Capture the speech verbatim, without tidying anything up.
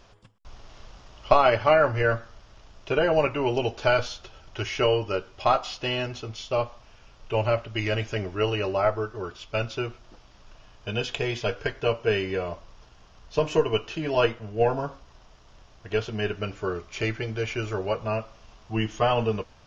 Hi, Hiram here. Today I want to do a little test to show that pot stands and stuff don't have to be anything really elaborate or expensive. In this case I picked up a uh, some sort of a tea light warmer. I guess it may have been for chafing dishes or whatnot. We found in the